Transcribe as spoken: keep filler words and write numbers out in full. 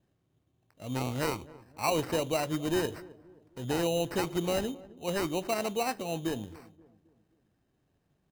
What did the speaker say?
I mean, hey, I always tell black people this. If they don't take your money, well, hey, go find a black-owned business.